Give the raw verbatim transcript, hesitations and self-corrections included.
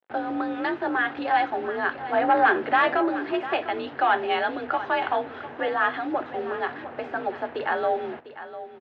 เออมึงนั่งสมาธิอะไรของมึงอะไว้วันหลังก็ได้ก็มึงให้เสร็จอันนี้ก่อนไงแล้วมึงก็ค่อยเอาเวลาทั้งหมดของมึงอะไปสงบสติอารมณ์